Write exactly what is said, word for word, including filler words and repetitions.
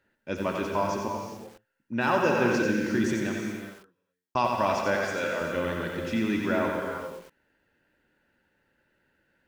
as much as possible. Now that there's an increasing number of top prospects that are going like the G League route,